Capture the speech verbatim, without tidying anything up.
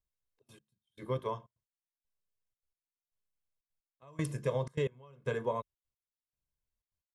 C'est quoi, toi? Ah oui, t'étais rentré et moi, on est allé boire un.